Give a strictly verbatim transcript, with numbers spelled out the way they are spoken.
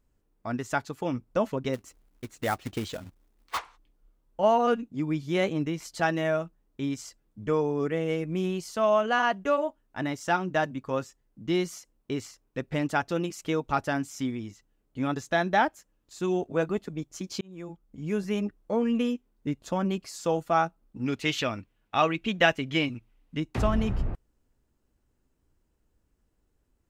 On the saxophone, don't forget, it's the application. All you will hear in this channel is do, re, mi, sol, la, do. And I sound that because this is the pentatonic scale pattern series. Do you understand that? So we're going to be teaching you using only the tonic solfa notation. I'll repeat that again. The tonic